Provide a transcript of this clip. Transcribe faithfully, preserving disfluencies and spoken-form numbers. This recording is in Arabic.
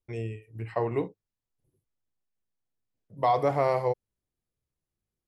يعني بيحاولوا. بعدها هو